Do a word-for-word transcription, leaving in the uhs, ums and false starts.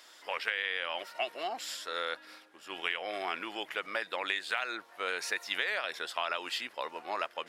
Projet en France, euh, nous ouvrirons un nouveau Club Med dans les Alpes euh, cet hiver et ce sera là aussi probablement la première